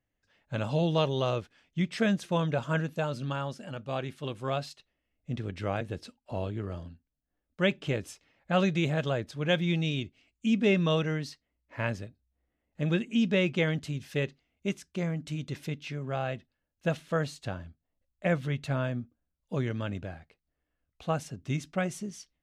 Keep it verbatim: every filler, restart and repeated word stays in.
and a whole lot of love, you transformed one hundred thousand miles and a body full of rust into a drive that's all your own. Brake kits, L E D headlights, whatever you need, eBay Motors has it. And with eBay Guaranteed Fit, it's guaranteed to fit your ride the first time, every time, or your money back. Plus, at these prices,